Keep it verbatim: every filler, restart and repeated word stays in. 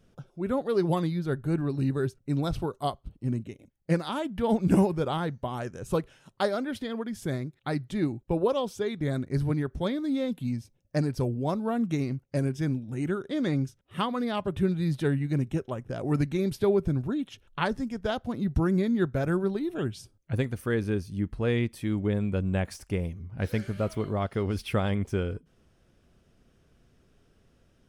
we don't really want to use our good relievers unless we're up in a game. And I don't know that I buy this. Like, I understand what he's saying. I do. But what I'll say, Dan, is when you're playing the Yankees and it's a one-run game and it's in later innings, how many opportunities are you going to get like that where the game's still within reach? I think at that point you bring in your better relievers. I think the phrase is you play to win the next game. I think that that's what Rocco was trying to